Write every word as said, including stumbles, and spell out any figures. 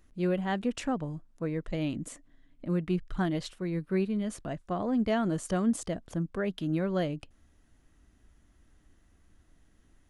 You would have your trouble for your pains, and would be punished for your greediness by falling down the stone steps and breaking your leg.